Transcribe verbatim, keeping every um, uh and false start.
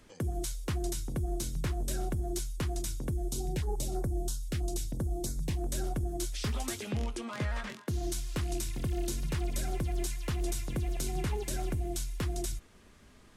She gon' make you move to Miami.